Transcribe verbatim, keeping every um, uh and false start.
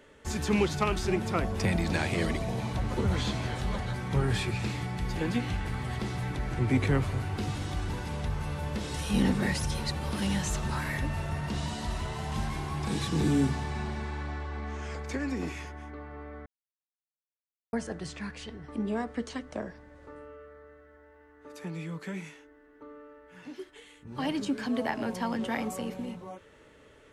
Too much time sitting tight. Tandy's not here anymore. Where is she? Where is she? Tandy? And be careful. The universe keeps pulling us apart. Takes me you. Tandy! Force of destruction, and you're a protector. Tandy, you okay? Why did you come to that motel and try and save me?